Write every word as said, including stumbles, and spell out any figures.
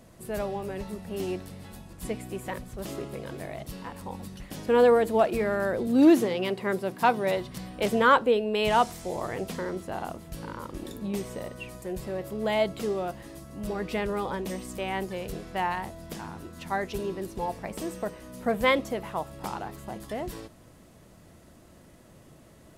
That a woman who paid sixty cents was sleeping under it at home. So in other words, what you're losing in terms of coverage is not being made up for in terms of um, usage. And so it's led to a more general understanding that um, charging even small prices for preventive health products like this